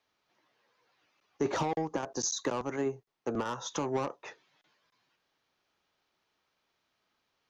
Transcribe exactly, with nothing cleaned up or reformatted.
They called that discovery the masterwork.